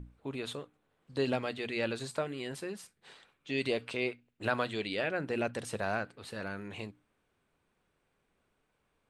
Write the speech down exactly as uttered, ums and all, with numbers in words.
curioso, de la mayoría de los estadounidenses, yo diría que la mayoría eran de la tercera edad, o sea, eran gente